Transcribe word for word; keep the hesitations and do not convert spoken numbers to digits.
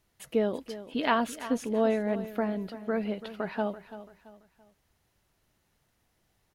Guilt, he asks his lawyer and friend Rohit for help.